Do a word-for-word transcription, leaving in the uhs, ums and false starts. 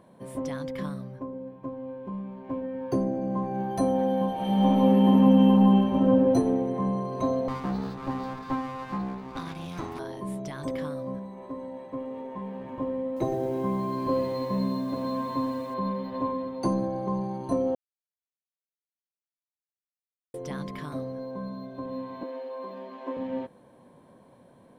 dot com. Dot com.